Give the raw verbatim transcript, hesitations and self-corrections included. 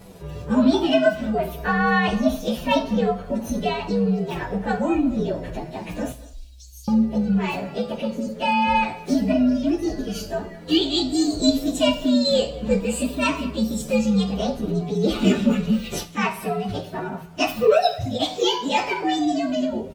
Мы вернулась. А если хайп-лёг у тебя и у меня, у кого не лёг тогда? Кто? Не понимаю, это какие-то избранные люди или что? И сейчас и тут до шестнадцати тысяч тоже нет, дайте мне билет. А, все, на пять, по-моему. Я такой не люблю.